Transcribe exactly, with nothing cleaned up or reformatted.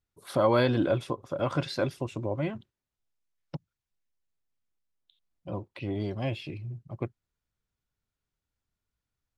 في أوائل الألف، في آخر ألف وسبعمية. أوكي ماشي. أنا كنت